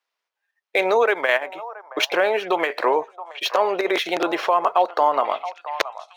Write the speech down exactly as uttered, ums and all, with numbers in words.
Em Nuremberg, os trens do metrô estão dirigindo de forma autônoma.